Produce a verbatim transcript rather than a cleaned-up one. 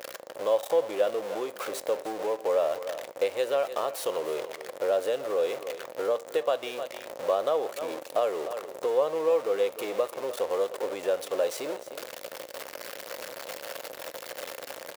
নশ বিৰানব্বৈ খ্ৰীষ্টপূৰ্বৰ পৰা এহেজাৰ আঠ চনলৈ ৰাজেন্দ্ৰই ৰত্তেপাদি, বানাৱসী আৰু তোৱানুৰৰ দৰে কেইবাখনো চহৰত অভিযান চলাইছিল।